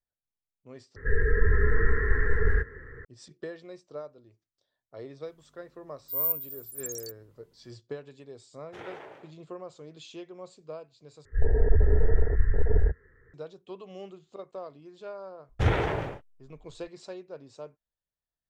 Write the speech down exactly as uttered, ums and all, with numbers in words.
numa estrada. E se perde na estrada ali. Aí eles vão buscar informação, dire... é, vai- se eles perdem a direção e vai pedir informação. Eles chegam numa cidade, nessa cidade todo mundo tá, tá ali, eles já eles não conseguem sair dali, sabe?